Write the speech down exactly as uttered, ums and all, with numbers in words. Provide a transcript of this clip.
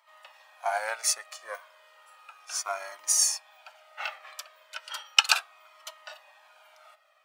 A hélice aqui, ó. Essa hélice.